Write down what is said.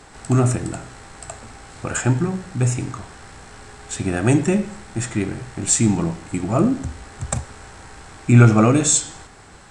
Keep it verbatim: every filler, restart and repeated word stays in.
una celda, por ejemplo B cinco. Seguidamente escribe el símbolo igual y los valores